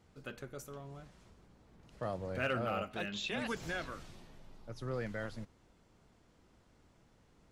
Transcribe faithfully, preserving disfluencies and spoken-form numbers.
That took us the wrong way? Probably. Better oh, not have been. He would never. That's really embarrassing.